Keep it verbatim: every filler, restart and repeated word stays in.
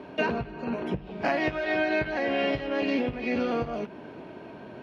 Everybody wanna ride me, make it, make it go.